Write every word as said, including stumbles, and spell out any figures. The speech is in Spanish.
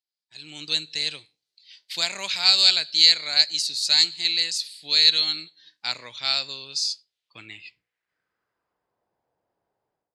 al mundo entero. Fue arrojado a la tierra y sus ángeles fueron arrojados con él.